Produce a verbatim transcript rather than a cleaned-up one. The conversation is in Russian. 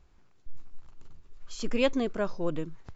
секретные проходы